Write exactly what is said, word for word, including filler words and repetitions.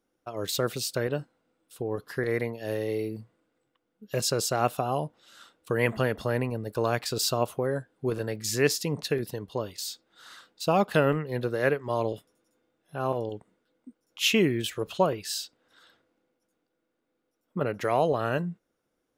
our surface data for creating a S S I file for implant planning in the Galaxis software with an existing tooth in place. So I'll come into the edit model, I'll choose replace. I'm going to draw a line